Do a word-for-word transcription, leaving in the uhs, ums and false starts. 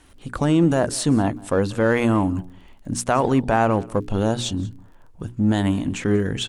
He claimed that sumac for his very own and stoutly battled for possession with many intruders.